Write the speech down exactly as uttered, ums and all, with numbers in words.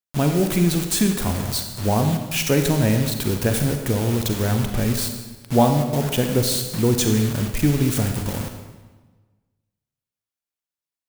My walking is of two kinds. One, straight on end to a definite goal at a round pace. One, objectless, loitering and purely vagabond.